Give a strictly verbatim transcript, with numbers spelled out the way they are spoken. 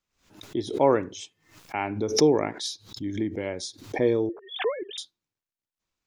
is orange, and the thorax usually bears pale.